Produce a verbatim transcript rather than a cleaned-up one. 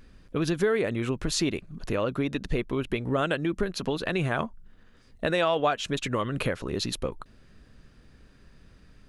It was a very unusual proceeding, but they all agreed that the paper was being run on new principles anyhow, and they all watched Mister Norman carefully as he spoke.